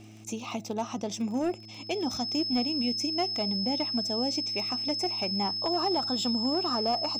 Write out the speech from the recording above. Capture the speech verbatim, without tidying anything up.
حيث لاحظ الجمهور أنه خطيب نرين بيوتيما كان امبارح متواجد في حفلة الحنة، وعلق الجمهور على إحدى